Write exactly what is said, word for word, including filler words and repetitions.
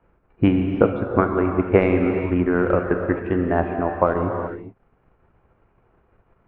He subsequently became leader of the Christian National Party.